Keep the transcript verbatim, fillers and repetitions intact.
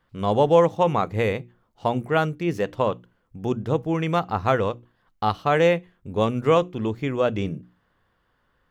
নৱবৰ্ষ মাঘে সংক্ৰান্তি জেঠত বুদ্ধ পূৰ্ণিমা আহাৰত আষাড়ে গন্দ্ৰ তুলসী ৰোৱা দিন